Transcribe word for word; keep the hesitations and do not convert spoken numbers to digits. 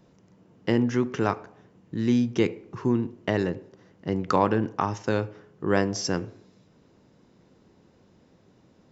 Andrew Clarke Lee Geck Hoon Ellen and Gordon Arthur Ransome